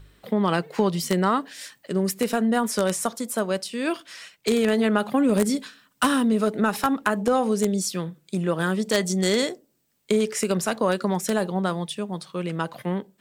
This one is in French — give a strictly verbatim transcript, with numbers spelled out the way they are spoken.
dans la cour du Sénat. Et donc Stéphane Bern serait sorti de sa voiture et Emmanuel Macron lui aurait dit « Ah, mais votre, ma femme adore vos émissions ». Il l'aurait invité à dîner et c'est comme ça qu'aurait commencé la grande aventure entre les Macron